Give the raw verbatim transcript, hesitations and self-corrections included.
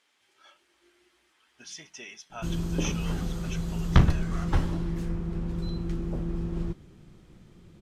The city is part of the Charlotte metropolitan area.